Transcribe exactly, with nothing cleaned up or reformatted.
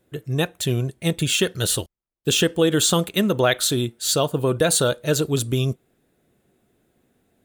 Neptune anti-ship missile. The ship later sunk in the Black Sea south of Odessa as it was being